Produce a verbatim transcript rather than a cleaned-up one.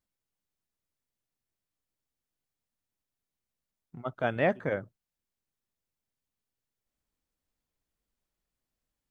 Uma caneca?